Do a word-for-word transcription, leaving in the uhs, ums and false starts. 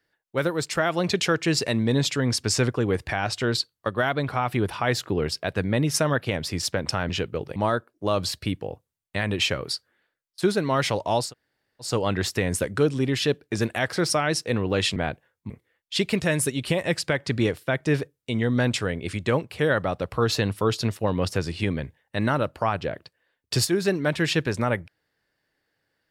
Whether it was traveling to churches and ministering specifically with pastors, or grabbing coffee with high schoolers at the many summer camps he's spent time shipbuilding, Mark loves people, and it shows. Susan Marshall also, also understands that good leadership is an exercise in relationship. She contends that you can't expect to be effective in your mentoring if you don't care about the person first and foremost as a human, and not a project. To Susan, mentorship is not a